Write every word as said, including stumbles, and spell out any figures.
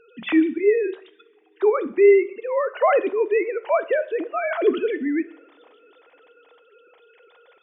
Two is going big or trying to go big in the podcasting. I one hundred percent agree with you.